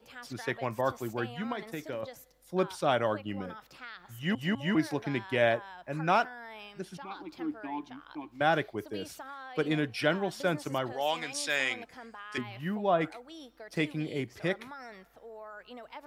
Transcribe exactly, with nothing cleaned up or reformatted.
to Saquon Barkley, where you might take a flip side argument. You you you is looking to get, and not this is not like you're dog, dogmatic with this, but in a general sense, am I wrong in saying that you like taking a pick?